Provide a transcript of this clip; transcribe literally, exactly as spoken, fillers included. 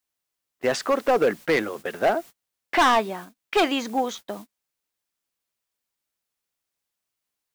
Te has cortado el pelo, ¿verdad? Calla, qué disgusto.